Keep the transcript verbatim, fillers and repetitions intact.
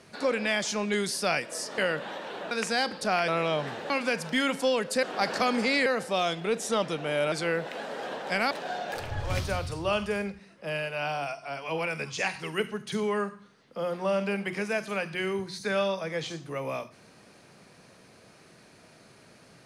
Go to national news sites. Here, this appetite, I don't know. I don't know if that's beautiful or tip. I come here, terrifying, but it's something, man. And I went out to London, and uh, I went on the Jack the Ripper tour in London, because that's what I do still. Like, I should grow up.